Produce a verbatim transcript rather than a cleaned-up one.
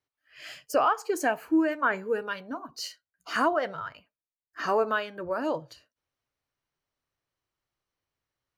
So ask yourself, who am I? Who am I not? How am I? How am I in the world?